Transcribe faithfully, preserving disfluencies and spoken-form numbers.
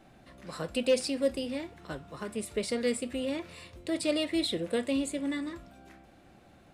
बहुत ही टेस्टी होती है और बहुत ही स्पेशल रेसिपी है। तो चलिए फिर शुरू करते हैं इसे बनाना।